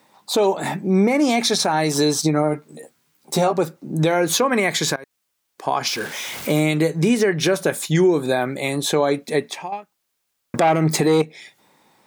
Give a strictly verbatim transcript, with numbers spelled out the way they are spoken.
So many exercises, you know, to help with, there are so many exercises posture, and these are just a few of them. And so I, I talked about them today.